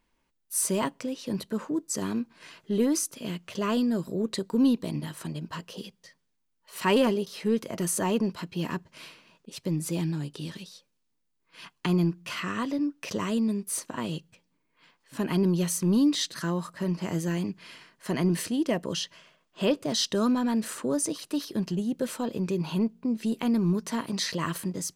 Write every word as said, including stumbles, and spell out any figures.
Zärtlich und behutsam löst er kleine rote Gummibänder von dem Paket. Feierlich hüllt er das Seidenpapier ab. Ich bin sehr neugierig. Einen kahlen kleinen Zweig. Von einem Jasminstrauch könnte er sein, von einem Fliederbusch, hält der Stürmermann vorsichtig und liebevoll in den Händen wie eine Mutter ein schlafendes